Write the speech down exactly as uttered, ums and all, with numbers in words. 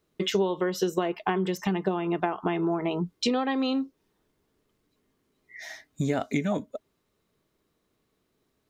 ritual versus like, I'm just kind of going about my morning. Do you know what I mean? Yeah. You know,